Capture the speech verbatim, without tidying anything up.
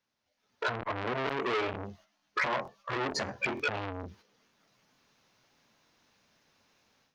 ทำของเล่นได้เองเพราะรู้จักพลิกแพลง